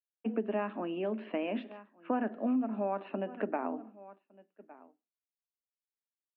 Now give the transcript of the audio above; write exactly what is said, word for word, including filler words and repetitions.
Ik bedrach oan jild fêst foar it ûnderhâld fan it gebou.